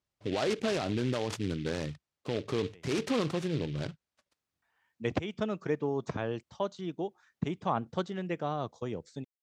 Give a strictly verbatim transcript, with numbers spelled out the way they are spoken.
와이파이가 안 된다고 하셨는데 그럼 그 네. 데이터는 터지는 건가요? 네, 데이터는 그래도 잘 터지고 데이터 안 터지는 데가 거의 없으니까